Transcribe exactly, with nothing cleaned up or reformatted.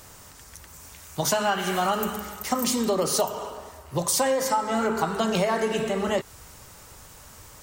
목사는 아니지만은 평신도로서 목사의 사명을 감당해야 되기 때문에